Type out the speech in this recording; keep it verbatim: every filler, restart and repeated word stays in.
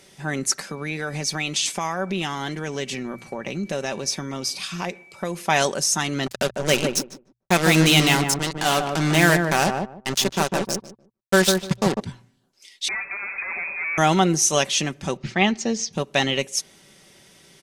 Hearn's career has ranged far beyond religion reporting, though that was her most high-profile assignment of late, covering the announcement of America and Chicago's first pope. She Rome on the selection of Pope Francis, Pope Benedict